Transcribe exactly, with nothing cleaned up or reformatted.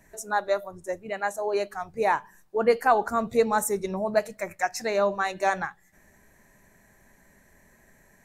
na be for the video na say wo ye campaign a wo de ka wo campaign message no ho be kika kika kire ye o my Ghana